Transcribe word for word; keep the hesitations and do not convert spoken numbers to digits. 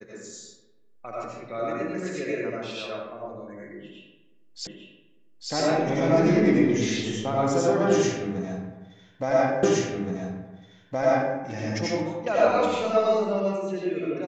artık müdahale edilmesi gereken bir şey anlamına gelir. Sen yönlendirme gibi düşünüyorsun. Ben mesela böyle düşünüyorum yani. Ben düşünüyorum yani. Ben yani çok... Ya ben şu namazı namazı seviyorum.